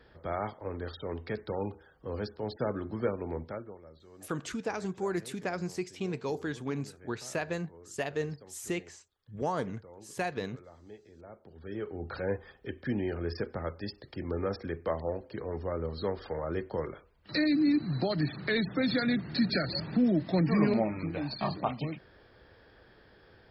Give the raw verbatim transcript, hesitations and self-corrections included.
par Anderson Ketong, un responsable gouvernemental dans la zone. From two thousand four to two thousand sixteen, the Gophers' wins were seven, seven, six, one, seven. L'armée est là pour veiller au grain et punir les séparatistes qui menacent les parents qui envoient leurs enfants à l'école. Anybody, especially teachers, who continue. Tout le monde, en particulier